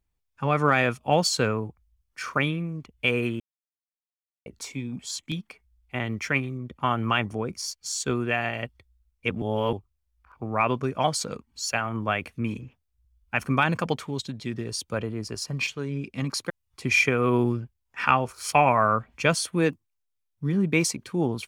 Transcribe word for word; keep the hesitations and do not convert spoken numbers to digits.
However, I have also trained a to speak and trained on my voice so that it will probably also sound like me. I've combined a couple tools to do this, but it is essentially an experiment to show how far, just with really basic tools,